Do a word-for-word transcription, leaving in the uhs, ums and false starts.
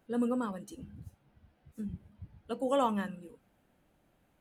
แล้วมึงก็มาวันจริงอืมแล้วกูก็รองานมึงอยู่